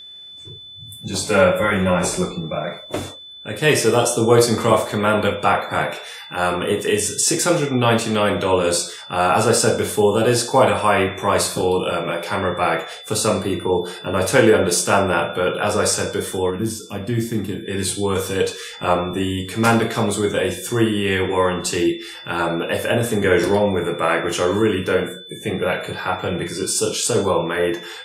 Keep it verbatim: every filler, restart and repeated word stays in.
Just a very nice looking bag. Okay, so that's the Wotan Craft Commander backpack. Um, it is six hundred ninety-nine dollars. Uh, as I said before, that is quite a high price for um, a camera bag for some people, and I totally understand that. But as I said before, it is, I do think it, it is worth it. Um, the Commander comes with a three-year warranty. Um, if anything goes wrong with the bag, which I really don't think that could happen because it's such so well made,